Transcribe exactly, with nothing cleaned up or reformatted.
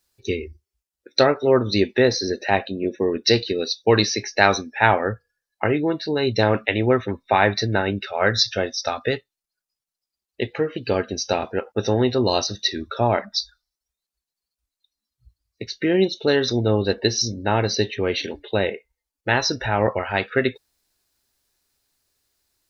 game. If Dark Lord of the Abyss is attacking you for a ridiculous forty-six thousand power, are you going to lay down anywhere from five to nine cards to try to stop it? A perfect guard can stop it with only the loss of two cards. Experienced players will know that this is not a situational play. Massive power or high critical